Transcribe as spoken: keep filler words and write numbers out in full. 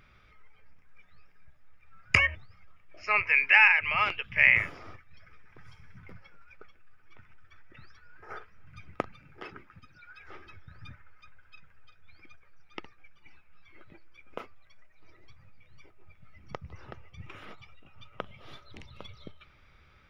Something dyed my underpants.